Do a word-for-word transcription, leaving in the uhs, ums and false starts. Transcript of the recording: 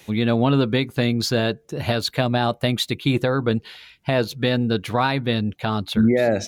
Well, you know, one of the big things that has come out, thanks to Keith Urban, has been the drive-in concerts. Yes.